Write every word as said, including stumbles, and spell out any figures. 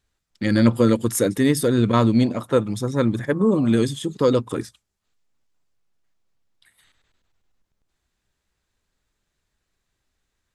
يعني انا كنت- لو كنت سالتني السؤال اللي بعده مين اكتر مسلسل بتحبه من يوسف شوقي كنت هقول لك قيصر.